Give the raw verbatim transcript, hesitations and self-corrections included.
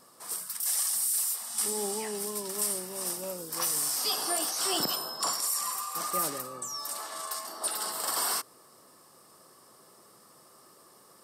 Whoa, whoa, whoa, whoa, whoa, whoa. Victory streak. 太漂亮了。